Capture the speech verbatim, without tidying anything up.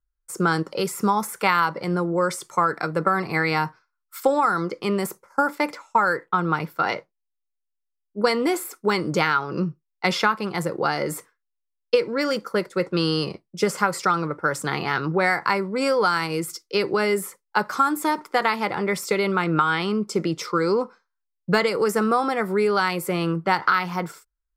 This month, a small scab in the worst part of the burn area formed in this perfect heart on my foot. When this went down, as shocking as it was, it really clicked with me just how strong of a person I am, where I realized it was a concept that I had understood in my mind to be true, but it was a moment of realizing that I had